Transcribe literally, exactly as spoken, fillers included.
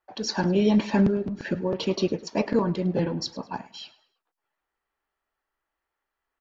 Das Familienvermögen für wohltätige Zwecke und den Bildungsbereich.